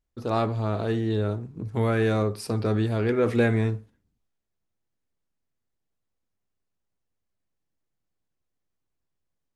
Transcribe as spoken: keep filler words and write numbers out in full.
بتلعبها، أي هواية بتستمتع بيها غير الأفلام يعني؟